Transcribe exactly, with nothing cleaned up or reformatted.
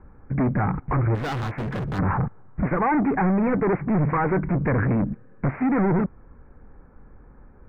देता और रज़ा हासिल करता रहा। ज़बान की अहमियत और उसकी हिफाजत की तरगीब। तफसीर रूहुल